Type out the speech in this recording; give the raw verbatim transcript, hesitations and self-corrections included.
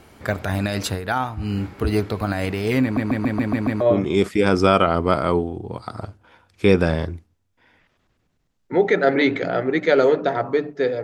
Cartagena del Chairá, un proyecto con la R N. يكون ايه فيها زرع بقى وكده يعني. ممكن امريكا امريكا لو انت حبيت